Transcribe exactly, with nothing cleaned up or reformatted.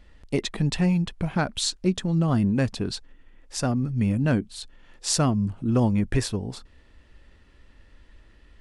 It contained perhaps eight or nine letters, some mere notes, some long epistles.